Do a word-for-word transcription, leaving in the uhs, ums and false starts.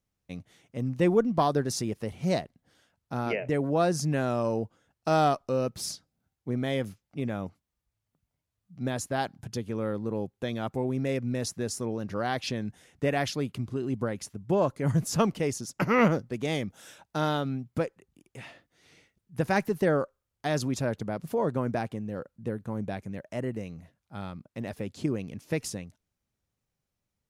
and they wouldn't bother to see if it hit. Uh, yeah. There was no, uh, oops, we may have, you know, messed that particular little thing up, or we may have missed this little interaction that actually completely breaks the book, or in some cases, the game. Um, but the fact that they're, as we talked about before, going back in their, they're going back in their editing um, and FAQing and fixing.